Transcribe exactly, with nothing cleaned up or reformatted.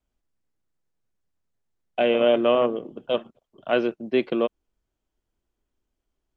ايوه اللي هو بتاخد، عايزه تديك اللي هو